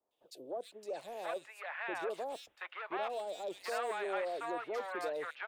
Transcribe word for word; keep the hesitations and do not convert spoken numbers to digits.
What do you have, what do you have to give up? To give you know, I, I saw, you know, your, I, I saw uh, your joke your, today. Uh, your